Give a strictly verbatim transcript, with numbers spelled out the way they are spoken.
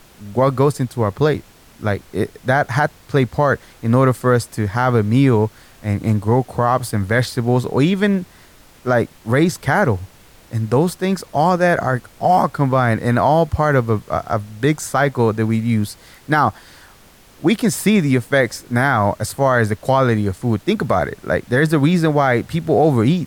what goes into our plate. Like it, that had to play part in order for us to have a meal and, and grow crops and vegetables, or even like raise cattle. And those things, all that are all combined and all part of a, a big cycle that we use. Now, we can see the effects now as far as the quality of food. Think about it. Like, there's a reason why people overeat.